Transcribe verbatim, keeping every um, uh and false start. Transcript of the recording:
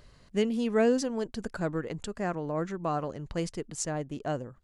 Then he rose and went to the cupboard and took out a larger bottle and placed it beside the other.